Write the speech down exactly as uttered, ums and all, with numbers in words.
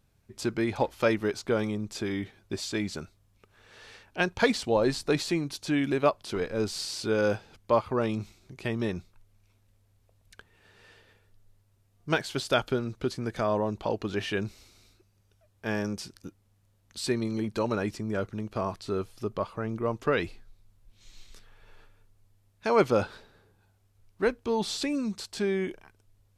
to be hot favourites going into this season. And pace-wise, they seemed to live up to it as uh, Bahrain came in. Max Verstappen putting the car on pole position and seemingly dominating the opening part of the Bahrain Grand Prix. However, Red Bull seemed to